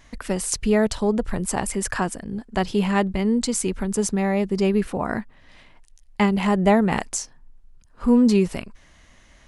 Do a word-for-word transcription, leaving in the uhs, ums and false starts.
breakfast, Pierre told the princess, his cousin, that he had been to see Princess Mary the day before and had there met. Whom do you think?